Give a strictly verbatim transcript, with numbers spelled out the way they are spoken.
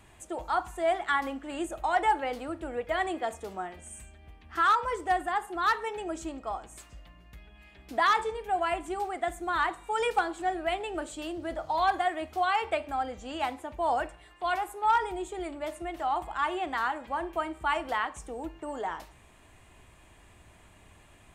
to upsell and increase order value to returning customers. How much does a smart vending machine cost? Darjeeling provides you with a smart, fully functional vending machine with all the required technology and support for a small initial investment of I N R one point five lakhs to two lakhs.